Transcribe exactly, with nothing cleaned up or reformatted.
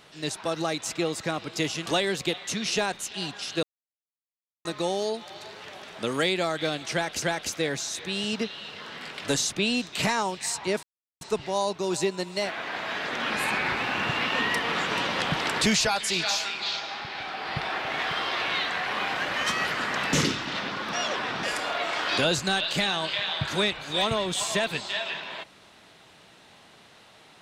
In this Bud Light skills competition, players get two shots each. They'll the goal, the radar gun tracks tracks their speed. The speed counts if the ball goes in the net. Two shots each. Does not count. Quint one oh seven.